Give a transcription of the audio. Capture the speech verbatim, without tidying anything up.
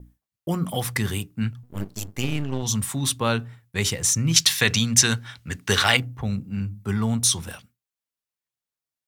unaufgeregten und ideenlosen Fußball, welcher es nicht verdiente, mit drei Punkten belohnt zu werden.